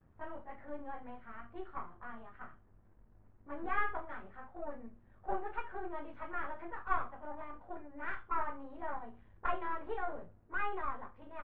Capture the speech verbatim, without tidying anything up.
สรุปจะคืนเงินไหมคะที่ขอไปอะค่ะมันยากตรงไหนคะคุณคุณก็แค่คืนเงินดิฉันมาแล้วฉันจะออกจากโรงแรมคุณณตอนนี้เลยไปนอนที่อื่นไม่นอนหรอกที่เนี่ย